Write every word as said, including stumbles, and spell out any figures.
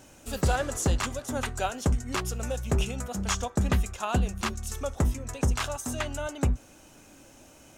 Ich würde Simon say, du wirkst mal so gar nicht geübt, sondern mehr wie ein Kind, was bei Stock in Fäkalien wühlt. Siehst mein Profil und denkst dir krass, ey, Anime.